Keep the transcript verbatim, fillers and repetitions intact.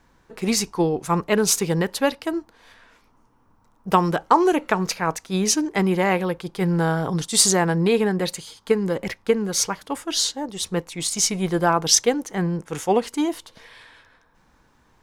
risico van ernstige netwerken, dan de andere kant gaat kiezen. En hier eigenlijk, ik ken, uh, ondertussen zijn er negenendertig gekende, erkende slachtoffers, hè, dus met justitie die de daders kent en vervolgd heeft.